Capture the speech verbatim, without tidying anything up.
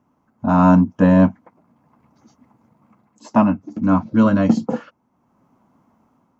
and uh, stunning. No, really nice.